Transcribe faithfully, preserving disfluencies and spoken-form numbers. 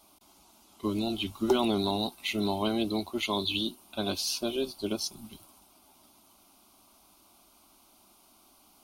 Au nom du Gouvernement, je m'en remets donc aujourd'hui à la sagesse de l'Assemblée.